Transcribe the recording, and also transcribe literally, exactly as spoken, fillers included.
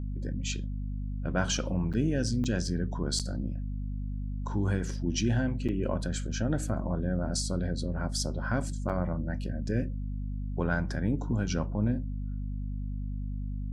دیده میشه و بخش عمده‌ای از این جزیره کوهستانیه. کوه فوجی هم که یه آتشفشان فعاله و از سال هزار و هفتصد و هفت فرار نکرده، بلندترین کوه ژاپنه